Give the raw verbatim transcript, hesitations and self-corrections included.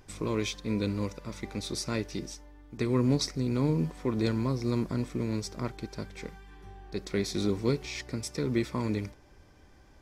flourished in the North African societies. They were mostly known for their Muslim-influenced architecture, the traces of which can still be found in